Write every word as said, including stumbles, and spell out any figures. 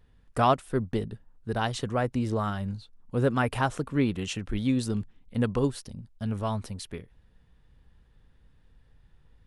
God forbid that I should write these lines, or that my Catholic readers should peruse them in a boasting and vaunting spirit.